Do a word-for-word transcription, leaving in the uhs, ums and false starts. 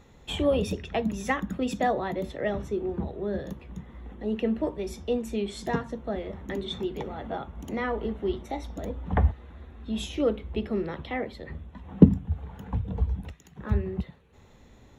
Sure, it's exactly spelled like this or else it will not work. And you can put this into starter player and just leave it like that. Now if we test play, you should become that character. And